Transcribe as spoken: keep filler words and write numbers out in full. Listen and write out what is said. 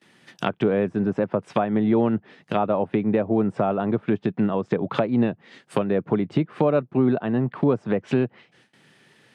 Aktuell sind es etwa zwei Millionen, gerade auch wegen der hohen Zahl an Geflüchteten aus der Ukraine. Von der Politik fordert Brühl einen Kurswechsel